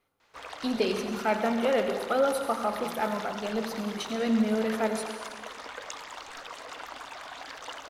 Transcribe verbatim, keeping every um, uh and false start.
იდეის მხარდამჭერები ყველა სხვა ხალხის წარმომადგენლებს მიიჩნევენ მეორეხარისხოვანი.